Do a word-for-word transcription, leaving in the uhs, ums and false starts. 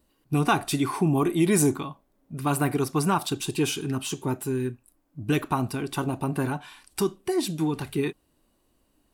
No tak, czyli humor i ryzyko. Dwa znaki rozpoznawcze. Przecież na przykład Black Panther, Czarna Pantera, to też było takie